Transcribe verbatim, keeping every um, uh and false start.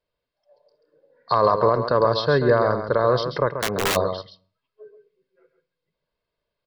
A la planta baixa hi ha entrades rectangulars.